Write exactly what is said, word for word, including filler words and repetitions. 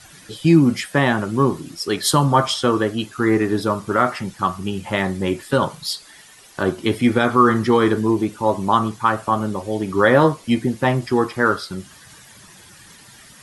huge fan of movies, like so much so that he created his own production company, Handmade Films. Like, if you've ever enjoyed a movie called Monty Python and the Holy Grail, you can thank George Harrison.